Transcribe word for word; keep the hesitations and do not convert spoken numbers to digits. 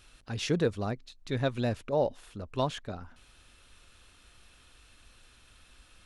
I should have liked to have left off La Ploshka.